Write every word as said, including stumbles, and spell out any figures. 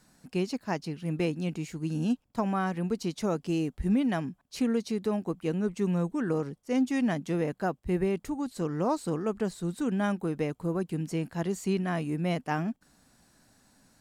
게지카지 림베 녀디슈기 통마 림부치 초기 비민남 칠루치동급 영업중어굴로 센주나 조웨가 베베 투구소 로소 롭다 수주 난괴베 고바 겸제 가르시나 유메당